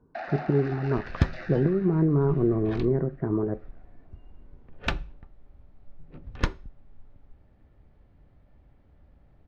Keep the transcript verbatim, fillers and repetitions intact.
ki cing manok lalum man ma onongo mito camo